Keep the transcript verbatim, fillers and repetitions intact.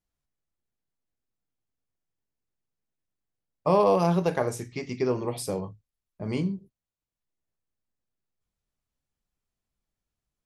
اه هاخدك على سكتي كده ونروح سوا. امين.